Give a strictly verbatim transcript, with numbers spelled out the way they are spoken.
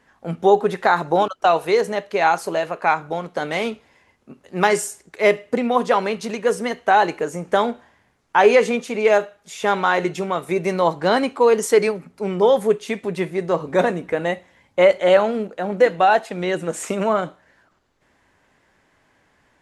Um pouco de carbono, talvez, né? Porque aço leva carbono também, mas é primordialmente de ligas metálicas. Então, aí a gente iria chamar ele de uma vida inorgânica ou ele seria um, um novo tipo de vida orgânica, né? É, é um, é um debate mesmo, assim, uma.